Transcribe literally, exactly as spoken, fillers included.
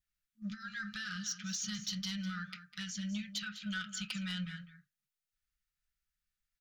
Werner Best was sent to Denmark as a new tough Nazi commander.